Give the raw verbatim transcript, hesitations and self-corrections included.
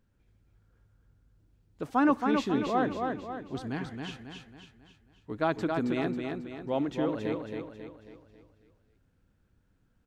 The final, the final creation of God was marriage, marriage, where God took the man, man, raw material, egg,